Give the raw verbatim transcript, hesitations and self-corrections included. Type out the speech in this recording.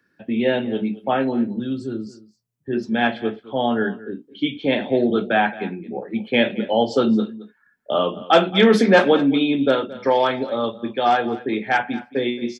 at the end, when he finally loses his match with Conor, he can't hold it back anymore. He can't, all of a sudden, um, I'm, you ever seen that one meme, the drawing of the guy with the happy face